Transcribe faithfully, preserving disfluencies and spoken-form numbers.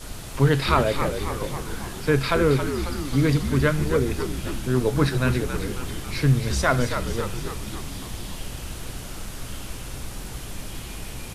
不是他来改的这个东西，所以他就一个就不粘锅的一个形象，就是我不承担这个责任，是你们下面厂的问题。